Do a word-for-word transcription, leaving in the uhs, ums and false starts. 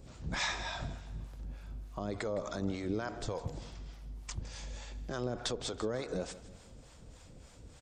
I got a new laptop. Now laptops are great, they're